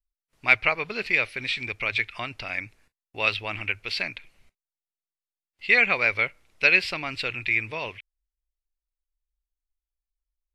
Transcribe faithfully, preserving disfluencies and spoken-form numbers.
My probability of finishing the project on time was one hundred percent. Here, however, there is some uncertainty involved.